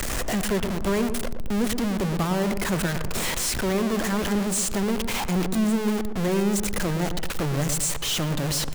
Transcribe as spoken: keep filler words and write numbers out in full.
Effort embraced, lifted the barred cover, scrambled out on his stomach, and easily raised Colette for West's shoulders.